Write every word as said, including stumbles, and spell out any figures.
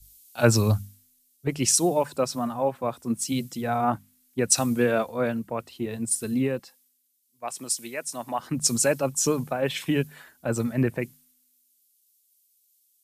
Also wirklich so oft, dass man aufwacht und sieht, ja, jetzt haben wir euren Bot hier installiert. Was müssen wir jetzt noch machen zum Setup zum Beispiel? Also im Endeffekt